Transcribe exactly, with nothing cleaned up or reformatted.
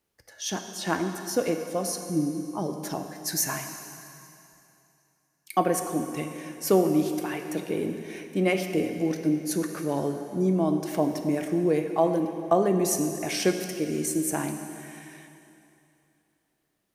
scheint so etwas nun Alltag zu sein. Aber es konnte so nicht weitergehen. Die Nächte wurden zur Qual. Niemand fand mehr Ruhe. Alle, alle müssen erschöpft gewesen sein.